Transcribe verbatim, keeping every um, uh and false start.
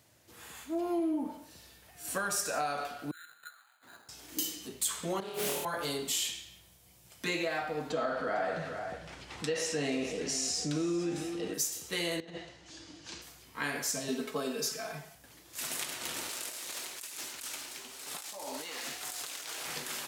Woo. First up, the twenty-four inch Big Apple Dark Ride. This thing is smooth, it is thin. I'm excited to play this guy. Oh man.